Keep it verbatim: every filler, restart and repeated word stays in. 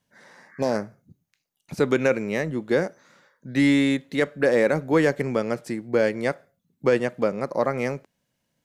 Nah, sebenarnya juga di tiap daerah gue yakin banget sih banyak banyak banget orang yang